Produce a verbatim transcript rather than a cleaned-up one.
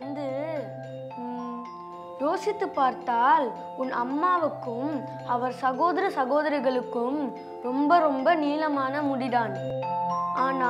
வந்து யோசித்து பார்த்தால் உன் அம்மாவுக்கும் அவர் சகோதர சகோதரிகளுக்கும் ரொம்ப ரொம்ப நீளமான முடிதான். ஆனால்